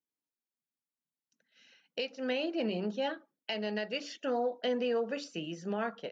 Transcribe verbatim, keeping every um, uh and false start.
It's made in India and an additional in the overseas market.